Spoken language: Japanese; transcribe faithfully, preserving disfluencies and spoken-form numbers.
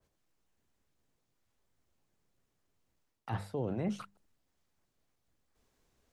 あ、そうね。